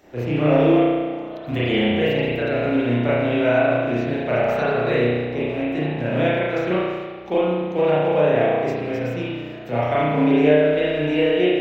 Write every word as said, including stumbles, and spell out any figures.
Pues tengo la duda de que la empresa que está tratando de entrar nuevas autorizaciones para pasar la red, que comenten la nueva captación con, con la copa de agua. Esto no es así. Trabajamos con Melilla también el día de ayer.